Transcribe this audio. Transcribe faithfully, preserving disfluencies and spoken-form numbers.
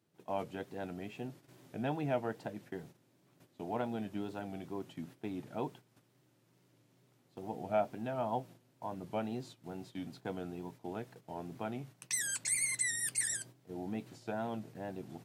object animation, and then we have our type here. So what I'm going to do is I'm going to go to fade out. So what will happen now on the bunnies, when students come in, they will click on the bunny. It will make the sound and it will